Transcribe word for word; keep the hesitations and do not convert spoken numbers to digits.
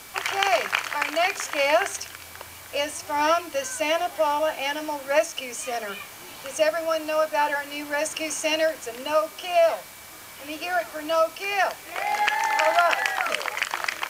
Okay, our next guest is from the Santa Paula Animal Rescue Center. Does everyone know about our new rescue center? It's a no-kill. Let me hear it for no-kill. Yeah. All right.